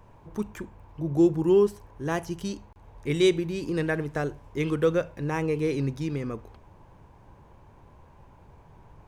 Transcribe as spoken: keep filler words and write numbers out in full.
puccu ngu goobu rose laaciki e leeɓi ɗi ina darmital e ngu doga nangue ngue ina jiime maggu.